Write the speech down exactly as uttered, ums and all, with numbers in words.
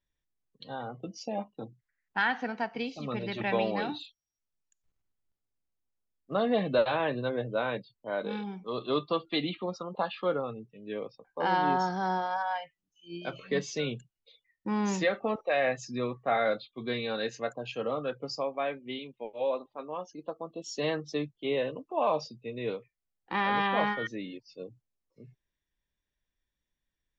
Ah, tudo certo. Tá? Você não tá triste de Semana perder de pra mim, bom não? hoje. Na verdade, na verdade, cara, Hum. eu, eu tô feliz que você não tá chorando, entendeu? Só por causa disso. Ah, É porque entendi. assim, se Hum. acontece de eu estar, tipo, ganhando, aí você vai estar chorando, aí o pessoal vai ver em volta, fala, nossa, o que tá acontecendo? Não sei o quê. Eu não posso, entendeu? Eu não posso Ah, fazer isso.